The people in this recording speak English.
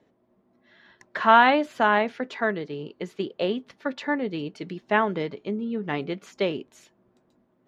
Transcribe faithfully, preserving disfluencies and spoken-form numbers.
Chi Psi Fraternity is the eighth fraternity to be founded in the United States.